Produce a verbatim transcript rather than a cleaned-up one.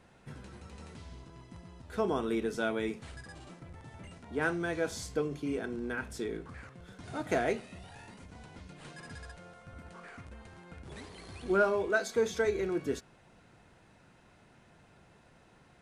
Come on, Leader Zoe. Yanmega, Stunky, and Natu. Okay. Well, let's go straight in with this.